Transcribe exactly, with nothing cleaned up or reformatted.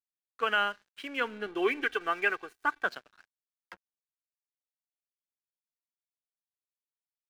거나 힘이 없는 노인들 좀 남겨놓고 싹 다 잡아가요.